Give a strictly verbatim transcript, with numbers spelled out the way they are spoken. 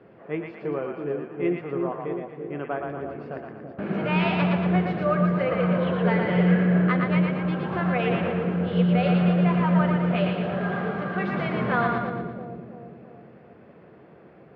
H two O two into the rocket in about twenty seconds. Today at the Prince George Circuit in East London, I'm here to speak to some racers to see if they think they have what it takes to push themselves